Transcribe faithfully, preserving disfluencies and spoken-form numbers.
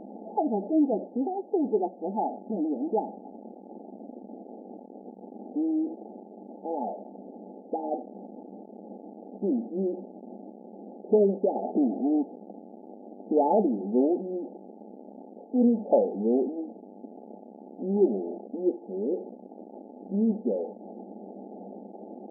看看跟着其他数字的符号念原调。一、二、三，第一，天下第一，表里如一，心口如一，一五一十，一九。